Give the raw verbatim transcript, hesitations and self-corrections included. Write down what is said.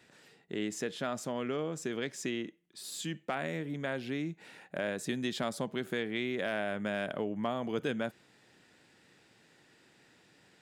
Et cette chanson-là, c'est vrai que c'est super imagé. Euh, c'est une des chansons préférées à ma, aux membres de ma